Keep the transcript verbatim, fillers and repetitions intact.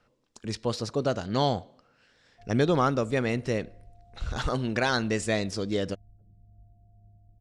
Risposta scontata: no. La mia domanda ovviamente ha un grande senso dietro.